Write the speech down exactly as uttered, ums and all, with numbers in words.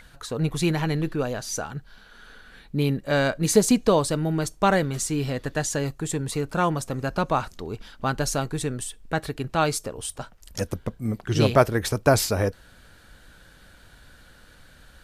niin kuin siinä hänen nykyajassaan, niin, ö, niin se sitoo sen mun mielestä paremmin siihen, että tässä ei ole kysymys siitä traumasta, mitä tapahtui, vaan tässä on kysymys Patrickin taistelusta. Että kyse on niin. Patrickista tässä hetkessä.